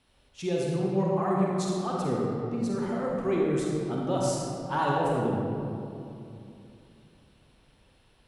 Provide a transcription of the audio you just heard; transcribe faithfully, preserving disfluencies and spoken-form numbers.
She has no more arguments to utter. These are her prayers, and thus I offer them.